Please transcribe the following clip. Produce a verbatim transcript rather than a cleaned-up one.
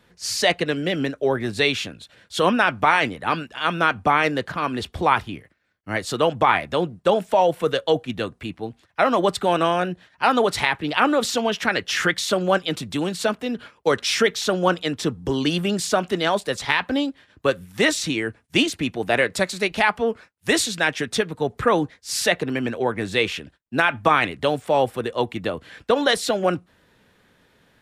Second Amendment organizations. So I'm not buying it. I'm I'm not buying the communist plot here. All right, so don't buy it. Don't don't fall for the okie doke, people. I don't know what's going on. I don't know what's happening. I don't know if someone's trying to trick someone into doing something or trick someone into believing something else that's happening. But this here, these people that are at Texas State Capitol, this is not your typical pro-Second Amendment organization. Not buying it. Don't fall for the okie doke. Don't let someone